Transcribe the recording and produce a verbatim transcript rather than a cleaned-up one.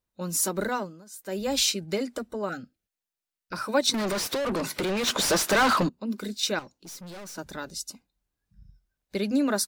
Он собрал настоящий дельтаплан. Охваченный восторгом вперемешку со страхом, он кричал и смеялся от радости. Перед ним раскрылся